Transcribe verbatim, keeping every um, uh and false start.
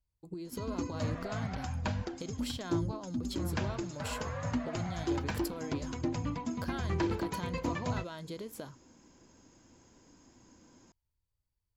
Rw'izooba rwa Uganda eri kushangwa omu bukinzi bwa bumosho obw'ennyanja Victoria kandi ekatandikwaho abangereza